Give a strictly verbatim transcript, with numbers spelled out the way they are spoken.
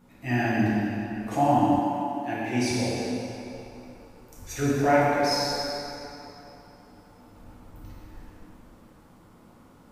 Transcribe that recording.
and calm and peaceful through practice.